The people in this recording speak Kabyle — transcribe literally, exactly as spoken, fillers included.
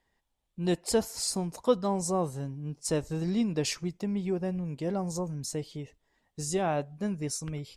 Nettat tessenṭeq-d anẓaden, nettat d Linda cwiṭ i m-yuran ungal anẓad msakit, ziɣ ɛeddan di isem-ik.